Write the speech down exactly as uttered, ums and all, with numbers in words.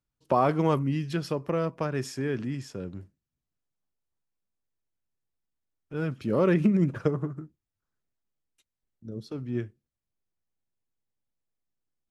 pagam a mídia só pra aparecer ali, sabe? É, pior ainda, então. Não sabia.